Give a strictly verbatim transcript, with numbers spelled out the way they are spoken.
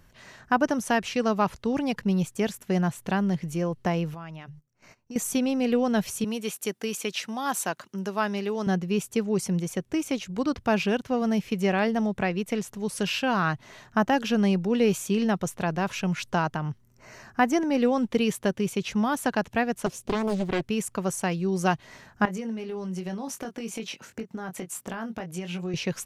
Об этом сообщило во вторник Министерство иностранных дел Тайваня. Из семи миллионов семидесяти тысяч масок два миллиона двести восемьдесят тысяч будут пожертвованы федеральному правительству США, а также наиболее сильно пострадавшим штатам. один миллион триста тысяч масок отправятся в страны Европейского Союза, один миллион девяносто тысяч в пятнадцать стран, поддерживающих